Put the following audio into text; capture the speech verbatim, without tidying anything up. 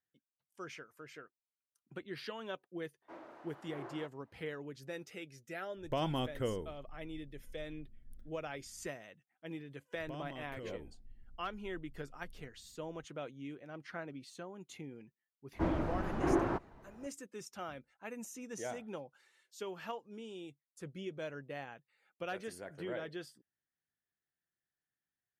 For sure, for sure. But you're showing up with with the idea of repair, which then takes down the Bamako. defense of I need to defend what I said. I need to defend Bamako. my actions. I'm here because I care so much about you, and I'm trying to be so in tune with who you are. I missed it. I missed it this time. I didn't see the yeah. signal. So help me to be a better dad. But That's I just, exactly dude, right. I just,